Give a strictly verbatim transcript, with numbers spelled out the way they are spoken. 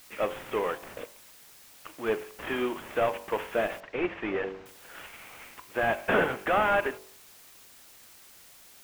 of sorts with two self-professed atheists that God